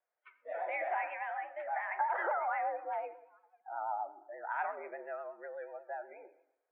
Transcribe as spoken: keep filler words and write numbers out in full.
You're talking about like this act. Oh, I was like, um, I don't even know really what that means.